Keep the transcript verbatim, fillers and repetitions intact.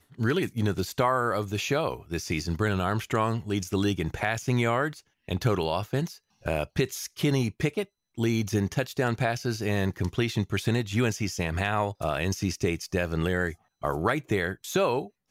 really, you know, the star of the show this season. Brennan Armstrong leads the league in passing yards and total offense. Uh, Pitt's Kenny Pickett leads in touchdown passes and completion percentage. U N C Sam Howell, uh, N C State's Devin Leary are right there. So